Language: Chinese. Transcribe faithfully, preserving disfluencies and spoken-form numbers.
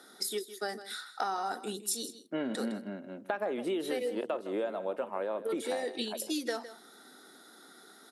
区分呃雨季。嗯嗯嗯嗯，大概雨季是几月到几月呢？我正好要避开。我觉得雨季的。